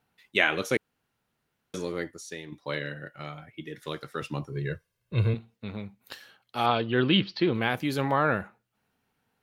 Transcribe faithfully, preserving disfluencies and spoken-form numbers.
Yeah, it looks like it looks like the same player uh, he did for like the first month of the year. Mm-hmm, mm-hmm. Uh, your Leafs too, Matthews and Marner.